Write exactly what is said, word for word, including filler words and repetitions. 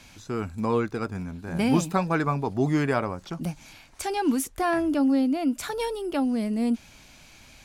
을 넣을 때가 됐는데 네. 무스탕 관리 방법 목요일에 알아봤죠? 네. 천연 무스탕 경우에는 천연인 경우에는